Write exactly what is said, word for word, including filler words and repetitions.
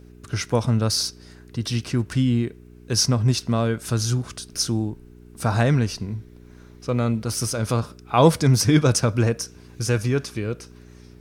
gesprochen, dass die G Q P es noch nicht mal versucht zu verheimlichen, sondern dass das einfach auf dem Silbertablett serviert wird